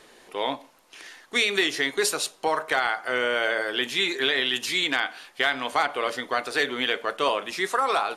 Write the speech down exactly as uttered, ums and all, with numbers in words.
Qui invece in questa sporca eh, leggi, leggina che hanno fatto la cinquantasei duemilaquattordici, fra l'altro